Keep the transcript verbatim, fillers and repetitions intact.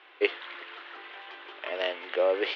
and then go over